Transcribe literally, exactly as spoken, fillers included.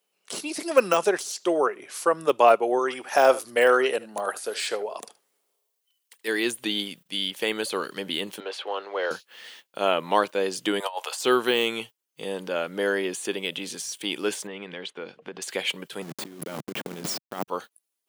Can you think of another story from the Bible where you have Mary and Martha show up? There is the, the famous or maybe infamous one where uh, Martha is doing all the serving and uh, Mary is sitting at Jesus' feet listening, and there's the, the discussion between the two about which one is proper.